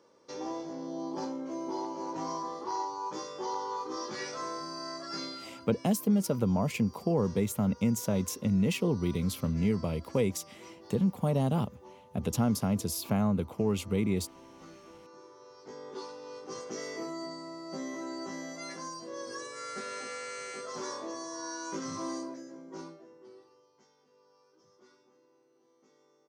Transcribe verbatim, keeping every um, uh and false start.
But estimates of the Martian core based on InSight's initial readings from nearby quakes didn't quite add up. At the time, scientists found the core's radius